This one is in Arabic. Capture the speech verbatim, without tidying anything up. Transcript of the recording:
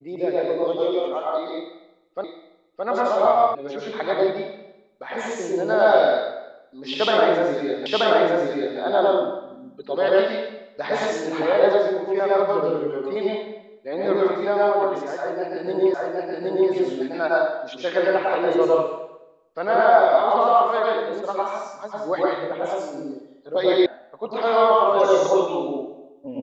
جديده تكنولوجيا مش عارف ايه. فانا بصراحه لما بشوف الحاجات دي بحس ان انا مش شبه الناس دي، مش شبه الناس دي. انا بطبيعتي بحس ان الحياه لازم يكون فيها قدر من الروتين، لان الروتين ده هو اللي بيساعدنا ان احنا ننجز وان احنا نشتغل تحت اي ظرف. فانا عاوز اعرف رايك، الصراحه حاسس بوحده كده، حاسس ان رايي فكنت حابب اعرف رايك برضه